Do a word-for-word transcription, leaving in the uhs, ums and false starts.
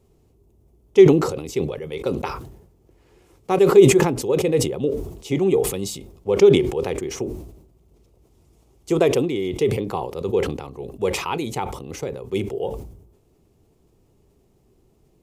这种可能性我认为更大。大家可以去看昨天的节目，其中有分析，我这里不再赘述。就在整理这篇稿子的过程当中，我查了一下彭帅的微博。